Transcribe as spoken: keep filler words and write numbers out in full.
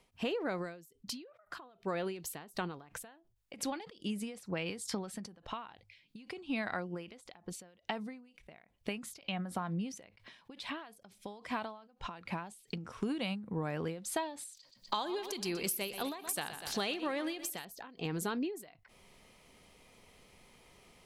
Hey, Roros, do you ever call up Royally Obsessed on Alexa? It's one of the easiest ways to listen to the pod. You can hear our latest episode every week there, thanks to Amazon Music, which has a full catalog of podcasts, including Royally Obsessed. All you have to do is say, Alexa, play Royally Obsessed on Amazon Music.